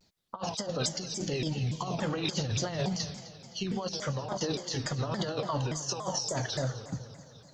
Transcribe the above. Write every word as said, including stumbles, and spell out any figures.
After participating in Operation Plant, he was promoted to commander of the assault sector.